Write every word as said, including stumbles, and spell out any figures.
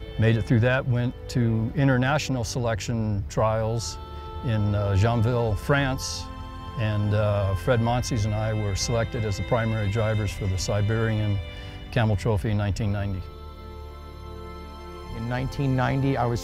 Made it through that, went to international selection trials in uh, Joinville, France, and uh, Fred Monsees and I were selected as the primary drivers for the Siberian Camel Trophy in nineteen ninety. In nineteen ninety, I was